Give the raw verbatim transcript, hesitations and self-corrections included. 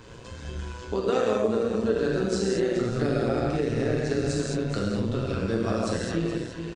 अपने जतन से एक घंटा लगा के है जल से अपने कंधों तक लंबे बाल सेट किए।